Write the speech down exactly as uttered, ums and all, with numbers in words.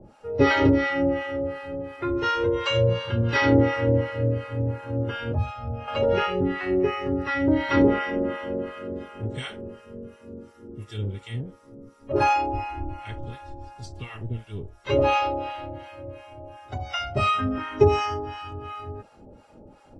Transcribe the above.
Okay. We'll do it again. Actually, let's start. We're going to do it.